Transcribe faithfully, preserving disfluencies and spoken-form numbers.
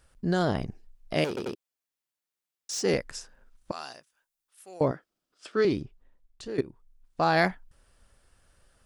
nine, eight, six, five, four, three, two, fire.